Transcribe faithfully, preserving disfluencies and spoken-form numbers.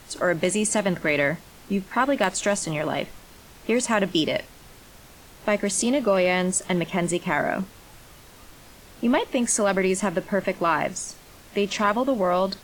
or a busy seventh grader, you've probably got stress in your life. Here's How to Beat It, by Christina Goyens and Mackenzie Caro. You might think celebrities have the perfect lives. They travel the world,